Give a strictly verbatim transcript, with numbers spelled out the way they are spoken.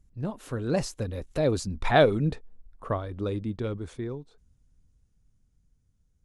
"Not for less than a thousand pound," cried Lady Durbeyfield.